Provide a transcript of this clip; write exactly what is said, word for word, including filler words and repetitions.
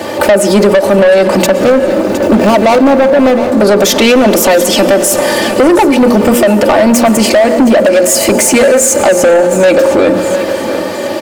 quasi jede Woche neue Kontakte. Ein paar bleiben aber immer so bestehen und das heißt, ich habe jetzt, wir sind glaube ich eine Gruppe von dreiundzwanzig Leuten, die aber jetzt fix hier ist, also mega cool.